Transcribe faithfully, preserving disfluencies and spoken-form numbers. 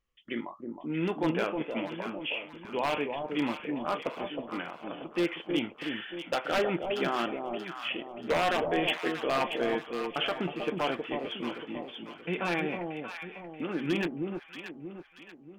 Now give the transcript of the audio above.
exprima. Nu contează cum o faci, doar exprimă-te. Asta presupune asta, să te exprimi. Dacă ai un pian și doar apeși pe clape, așa cum ți se pare ție că sună ție, ei, aia e. Nu, nu, nu, nu, nu,